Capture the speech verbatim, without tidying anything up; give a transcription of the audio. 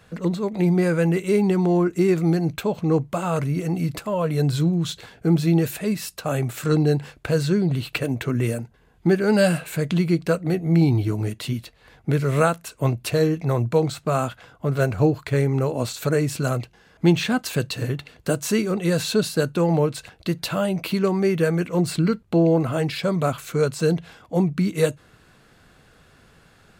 Und auch nicht mehr, wenn der eine mal eben mit einem Techno-Bari in Italien suchst, um seine FaceTime-Freundin persönlich kennenzulernen. Mit einer verglich ich dat mit min junge Tiet. Mit Rad und Telten und Bungsbach und wenn hochkäm no Ostfriesland. Min Schatz vertellt, dat sie und ihr Süster damals die tein Kilometer mit uns Lütbohn hein Schömbach führt sind, um bi er